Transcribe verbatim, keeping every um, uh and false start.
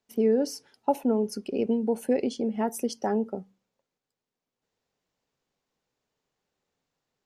Matthews Hoffnung zu geben, wofür ich ihm herzlich danke.